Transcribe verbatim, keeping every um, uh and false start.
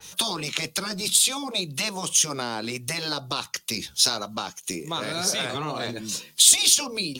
Cattoliche tradizioni devozionali della Bhakti, Sara Bhakti, ma eh, sì, eh, no, eh, si somiglia